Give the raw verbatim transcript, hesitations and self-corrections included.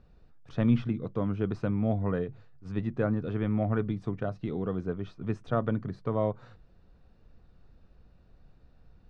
přemýšlí o tom, že by se mohli zviditelnit a že by mohli být součástí Eurovize. Vy, vy třeba Ben Christoval